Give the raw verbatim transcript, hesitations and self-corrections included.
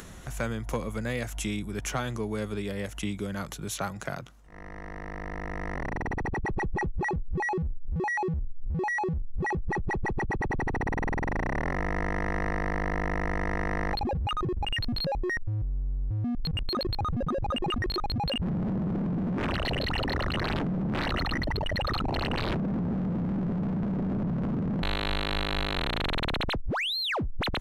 F M input of an A F G with a triangle wave of the A F G going out to the sound card.